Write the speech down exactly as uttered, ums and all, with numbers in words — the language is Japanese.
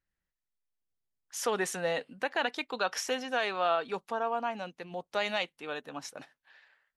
そうですね。だから結構学生時代は酔っ払わないなんてもったいないって言われてましたね。